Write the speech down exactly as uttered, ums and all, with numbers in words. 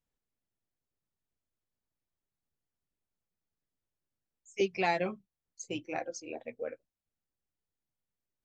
Sí, claro. Sí, claro, sí la recuerdo.